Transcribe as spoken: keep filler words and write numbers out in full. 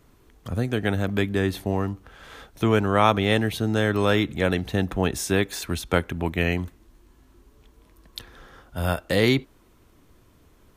I think they're going to have big days for him. Threw in Robbie Anderson there late. Got him ten point six. Respectable game. Uh, A.